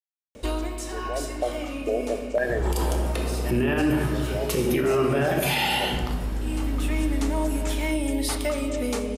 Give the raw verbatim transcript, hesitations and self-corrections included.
And then take your own back.